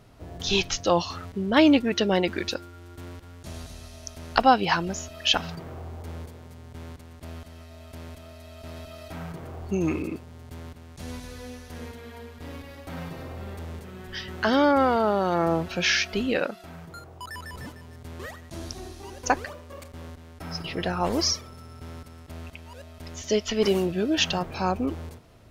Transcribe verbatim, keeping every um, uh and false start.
Geht doch. Meine Güte, meine Güte. Aber wir haben es geschafft. Hm. Ah, verstehe. Zack. Also ich will da raus. Jetzt, jetzt wir den Wirbelstab haben,